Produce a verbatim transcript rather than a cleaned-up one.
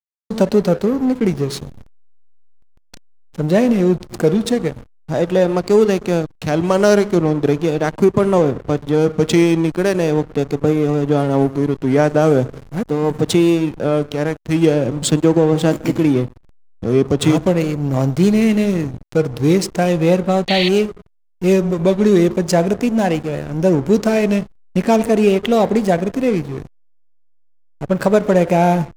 થતું થતું નીકળી જશે. સમજાય ને? એવું કર્યું છે કે? હા, એટલે એમાં કેવું થાય કે ખ્યાલમાં ન રહે કે નોંધ રહી કે રાખવી પણ ન હોય, પછી નીકળે ને એ વખતે કે ભાઈ હવે જો આવું કર્યું તું યાદ આવે તો પછી ક્યારેક થઈ જાય, સંજોગો વસાત નીકળી જાય તો એ પછી પણ એ નોંધીને એને પર દ્વેષ થાય, વેરભાવ થાય, એ એ બગડ્યું, એ પછી જાગૃતિ જ ના રહી કહેવાય. અંદર ઊભું થાય ને નિકાલ કરીએ એટલો આપણી જાગૃતિ રહેવી જોઈએ. આપણને ખબર પડે કે આ